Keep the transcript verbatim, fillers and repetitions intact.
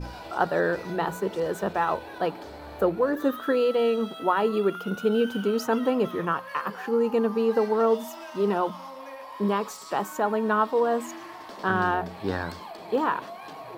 other messages about like the worth of creating, why you would continue to do something if you're not actually going to be the world's, you know, next best-selling novelist. Uh, yeah. Yeah.